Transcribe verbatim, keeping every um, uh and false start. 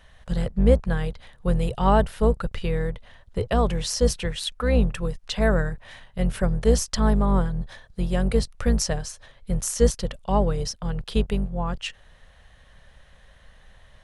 But at midnight, when the odd folk appeared, the elder sister screamed with terror, and from this time on the youngest princess insisted always on keeping watch.